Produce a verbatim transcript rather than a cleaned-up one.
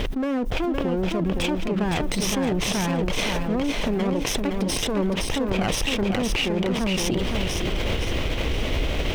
Male Templars are detective art to suicide, rape an unexpected storm of protest from Gertrude and Halsey.